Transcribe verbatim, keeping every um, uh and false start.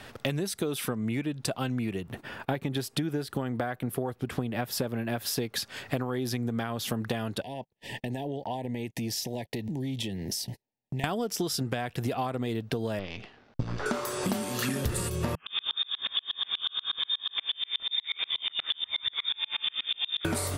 And this goes from muted to unmuted. I can just do this going back and forth between F seven and F six and raising the mouse from down to up, and that will automate these selected regions. Now let's listen back to the automated delay.